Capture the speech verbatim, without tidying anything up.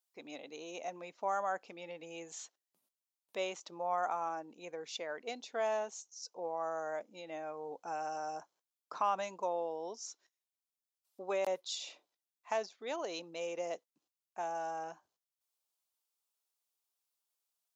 community, and we form our communities based more on either shared interests or, you know, uh, common goals, which has really made it uh,